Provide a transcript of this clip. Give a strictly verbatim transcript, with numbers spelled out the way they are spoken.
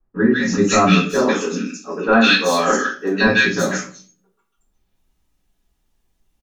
recently found the skeleton of a dinosaur in Mexico.